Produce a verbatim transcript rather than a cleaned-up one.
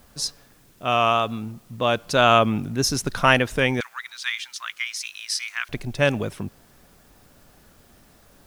Um, but um, this is the kind of thing that organizations like A C E C have to contend with from